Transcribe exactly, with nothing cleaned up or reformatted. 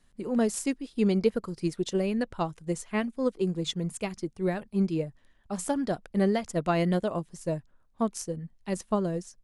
the almost superhuman difficulties which lay in the path of this handful of Englishmen scattered throughout India are summed up in a letter by another officer, Hodson, as follows.